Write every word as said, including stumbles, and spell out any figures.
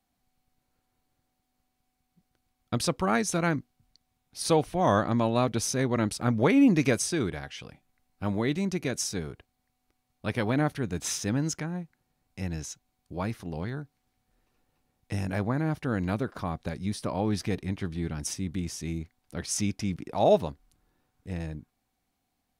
I'm surprised that I'm, so far, I'm allowed to say what I'm, I'm waiting to get sued, actually. I'm waiting to get sued. Like I went after the Simmons guy and his wife lawyer. And I went after another cop that used to always get interviewed on C B C or C T V, all of them. And